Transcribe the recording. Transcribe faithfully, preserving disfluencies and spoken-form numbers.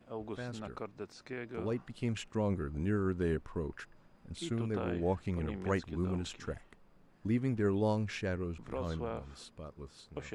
faster. The light became stronger the nearer they approached, and soon they were walking in a bright, luminous track, leaving their long shadows behind them on the spotless snow.